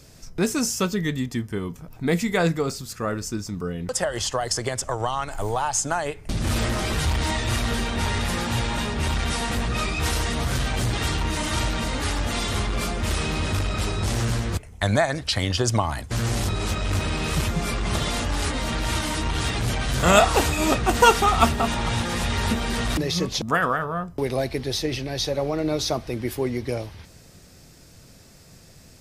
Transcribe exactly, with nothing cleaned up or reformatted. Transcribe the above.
This is such a good YouTube poop. Make sure you guys go subscribe to Citizen Brain. Military strikes against Iran last night. And then changed his mind. They said, so rah, rah, rah. We'd like a decision. I said, I want to know something before you go.